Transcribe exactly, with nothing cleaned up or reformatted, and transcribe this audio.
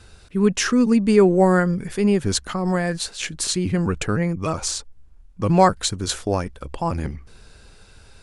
He would truly be a worm if any of his comrades should see him returning thus, the marks of his flight upon him.